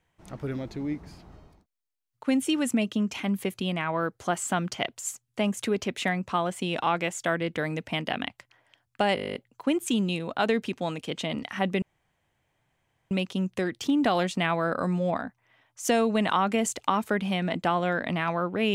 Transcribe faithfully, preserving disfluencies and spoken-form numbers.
I put in my two weeks. Quincy was making ten fifty an hour plus some tips, thanks to a tip-sharing policy August started during the pandemic. But Quincy knew other people in the kitchen had been making thirteen dollars an hour or more. So when August offered him a dollar an hour raise,